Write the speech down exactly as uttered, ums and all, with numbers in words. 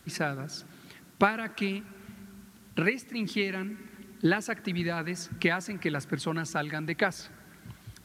para que restringieran las actividades que hacen que las personas salgan de casa.